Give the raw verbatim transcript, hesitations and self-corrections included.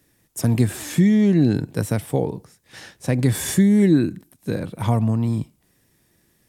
sein Gefühl des Erfolgs, sein Gefühl der Harmonie.